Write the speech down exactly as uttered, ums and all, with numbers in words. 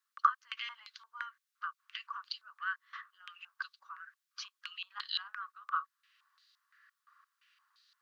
เข้าใจได้เลยเพราะว่าแบบด้วยความที่แบบว่าเราอยู่กับความชินตรงนี้แหละแล้วเราก็แบบ